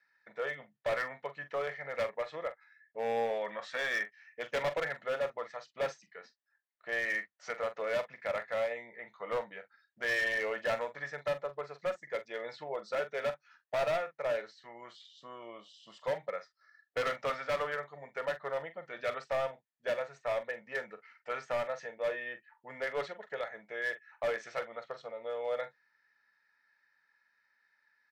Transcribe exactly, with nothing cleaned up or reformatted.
Entonces, paren un poquito de generar basura. O no sé, el tema por ejemplo de las bolsas plásticas, que se trató de aplicar acá en, en Colombia, de hoy ya no utilicen tantas bolsas plásticas, lleven su bolsa de tela para traer sus, sus, sus compras. Pero entonces ya lo vieron como un tema económico, entonces ya lo estaban, ya las estaban vendiendo, entonces estaban haciendo ahí un negocio porque la gente, a veces algunas personas no eran